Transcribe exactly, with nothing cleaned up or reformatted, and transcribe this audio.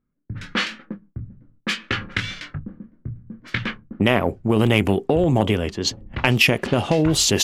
Now we'll enable all modulators and check the whole system.